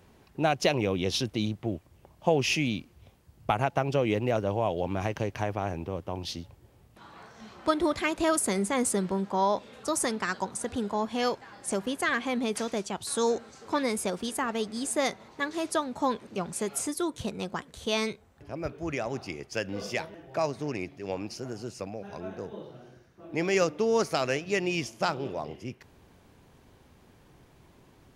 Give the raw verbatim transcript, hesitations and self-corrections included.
那酱油也是第一步，后续把它当作原料的话，我们还可以开发很多的东西。本土大豆生产成本高，做成加工食品過後，消費者係唔係做得接受？可能消費者嘅意識，能係掌控糧食自主權嘅關鍵。他們不了解真相，告訴你我們吃的是什麼黃豆，你們有多少人願意上網去？